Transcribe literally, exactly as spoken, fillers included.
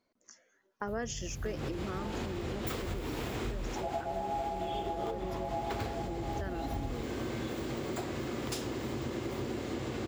Abajijwe impamvu nyamukuru ibi byose aba ari umwironge mu bitaramo